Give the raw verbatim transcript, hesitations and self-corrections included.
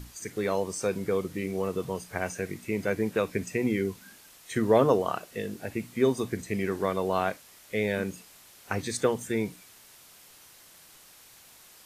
basically all of a sudden go to being one of the most pass-heavy teams. I think they'll continue to run a lot, and I think Fields will continue to run a lot, and I just don't think